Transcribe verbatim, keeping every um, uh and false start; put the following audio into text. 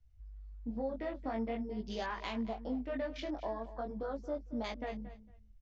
voter-funded media, and the introduction of condorcet method